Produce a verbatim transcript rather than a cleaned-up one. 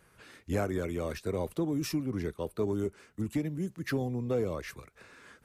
Yer yer yağışları hafta boyu sürdürecek. Hafta boyu ülkenin büyük bir çoğunluğunda yağış var.